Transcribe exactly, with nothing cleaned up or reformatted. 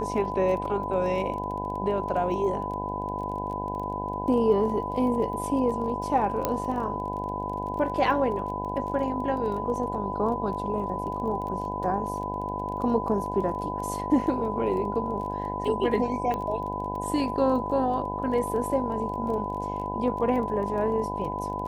se siente de pronto de, de otra vida. Sí, es, es, sí, es muy charro, o sea, porque, ah, bueno, por ejemplo, a mí me gusta también como mucho leer así como cositas como conspirativas, me parecen como súper, sí, como, como con estos temas y como, yo por ejemplo, yo a veces pienso,